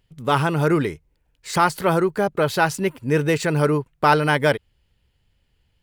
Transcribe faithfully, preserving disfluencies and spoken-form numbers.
वाहनहरूले शास्त्रहरूका प्रशासनिक निर्देशनहरू पालना गरे।